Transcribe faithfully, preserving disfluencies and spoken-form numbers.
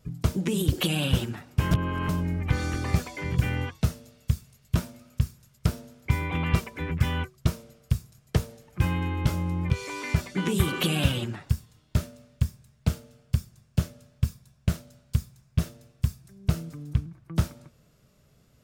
Beat Game. Beat Game.